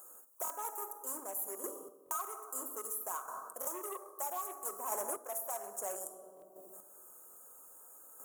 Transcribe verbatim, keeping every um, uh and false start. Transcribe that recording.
తబాఖత్ ఈ నసీరి, తారిక్ ఈ ఫిరిస్తా రెండు తరాయిక్ యుద్ధాలను ప్రస్తావించాయి.